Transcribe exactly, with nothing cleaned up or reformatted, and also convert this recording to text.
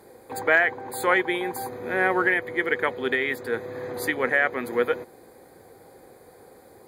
It's back. Soybeans, eh, we're going to have to give it a couple of days to see what happens with it.